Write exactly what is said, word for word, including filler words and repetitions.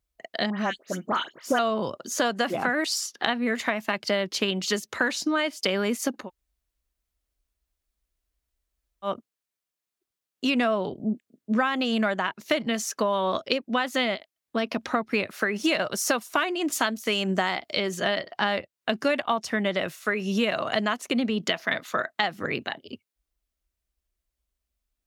uh, had some thoughts. So, so the yeah. first of your trifecta of change is personalized daily support. You know, running or that fitness goal, it wasn't like appropriate for you. So finding something that is a, a, a good alternative for you, and that's going to be different for everybody.